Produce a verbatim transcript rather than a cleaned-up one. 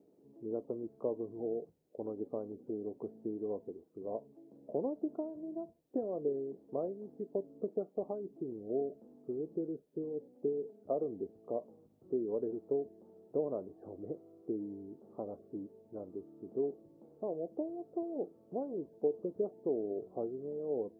にがつみっかぶんをこの時間に収録しているわけですが、この時間になってまで毎日ポッドキャスト配信を続ける必要ってあるんですかって言われると、どうなんでしょうねっていう話なんですけど、もともと毎日ポッドキャストを始めようっ